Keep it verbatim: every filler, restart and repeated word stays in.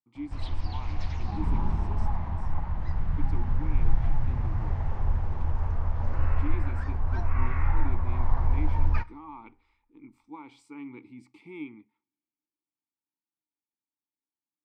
Jesus' life and his existence puts a wedge in the world. Jesus is the reality of the incarnation of God in flesh, saying that he's king.